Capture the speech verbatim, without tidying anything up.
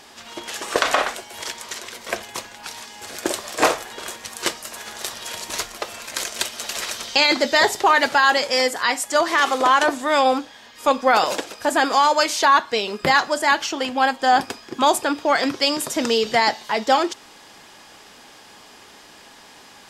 And the best part about it is I still have a lot of room for growth because I'm always shopping. That was actually one of the most important things to me, that I don't